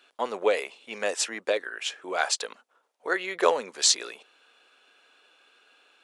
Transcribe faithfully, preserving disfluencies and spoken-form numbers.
On the way, he met three beggars who asked him, "Where are you going, Vasily?"